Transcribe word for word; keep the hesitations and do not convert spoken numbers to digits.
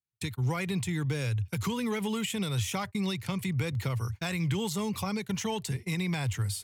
Tick right into your bed. A cooling revolution and a shockingly comfy bed cover, adding dual zone climate control to any mattress.